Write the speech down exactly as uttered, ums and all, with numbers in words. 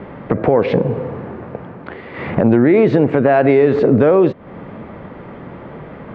proportion. And the reason for that is those